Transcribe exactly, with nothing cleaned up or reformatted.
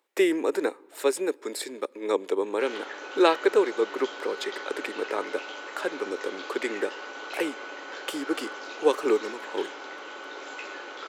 Team ꯑꯗꯨꯅ ꯐꯖꯅ ꯄꯨꯟꯁꯤꯟꯕ ꯉꯝꯗꯕ ꯃꯔꯝꯅ ꯂꯥꯛꯀꯗꯧꯔꯤꯕ ꯒ꯭ꯔꯨꯞ ꯄ꯭ꯔꯣꯖꯦꯛ ꯑꯗꯨꯒꯤ ꯃꯇꯥꯡꯗ ꯈꯟꯕ ꯃꯇꯝ ꯈꯨꯗꯤꯡꯗ ꯑꯩ ꯀꯤꯕꯒꯤ ꯋꯥꯈꯜꯂꯣꯟ ꯑꯃ ꯐꯥꯎꯏ꯫